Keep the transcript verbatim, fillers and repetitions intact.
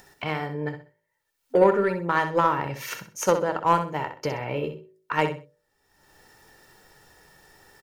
and ordering my life so that on that day I